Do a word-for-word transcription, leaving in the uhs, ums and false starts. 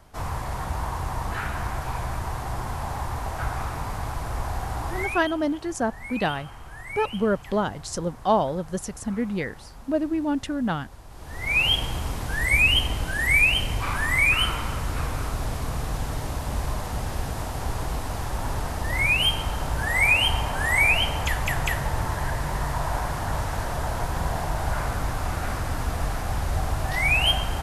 When the final minute is up, we die. But we're obliged to live all of the six hundred years, whether we want to or not.